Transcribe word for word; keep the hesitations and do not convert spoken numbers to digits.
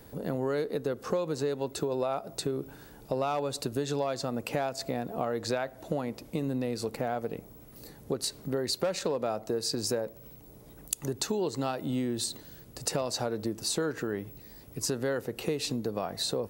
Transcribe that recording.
And we're, the probe is able to allow, to allow us to visualize on the CAT scan our exact point in the nasal cavity. What's very special about this is that the tool is not used to tell us how to do the surgery. It's a verification device. So if